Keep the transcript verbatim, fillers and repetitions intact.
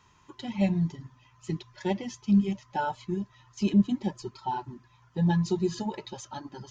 Rote Hemden sind prädestiniert dafür, sie im Winter zu tragen, wenn man sowieso etwas anderes